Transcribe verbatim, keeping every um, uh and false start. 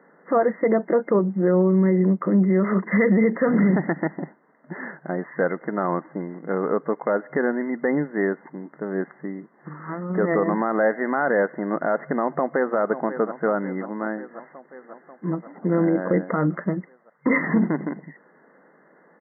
fora chegar pra todos. Eu imagino que um dia eu vou perder também. Ah, espero que não, assim, eu, eu tô quase querendo me benzer, assim, pra ver se ah, que eu tô é. numa leve maré, assim, não, acho que não tão pesada não, quanto a do seu amigo, pesão, mas... Nossa, meu amigo, é... coitado, cara.